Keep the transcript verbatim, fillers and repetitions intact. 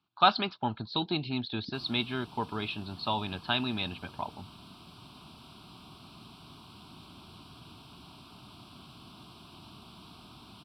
Classmates form consulting teams to assist major corporations in solving a timely management problem.